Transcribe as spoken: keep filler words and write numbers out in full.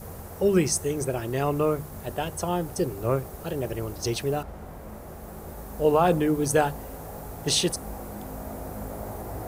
All these things that I now know, at that time, didn't know. I didn't have anyone to teach me that. All I knew was that this shit's